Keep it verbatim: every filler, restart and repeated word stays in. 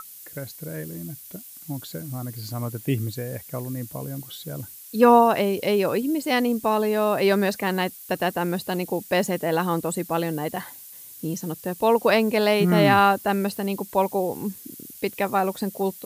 Crest Trailiin, että onko se, ainakin sä sanoit, että ihmisiä ei ehkä ollut niin paljon kuin siellä. Joo, ei, ei ole ihmisiä niin paljon, ei ole myöskään näitä, tätä tämmöistä, niin kuin P C T:llähän on tosi paljon näitä niin sanottuja polkuenkeleitä mm. ja tämmöistä niin kuin polku pitkän vaelluksen kulttuuria.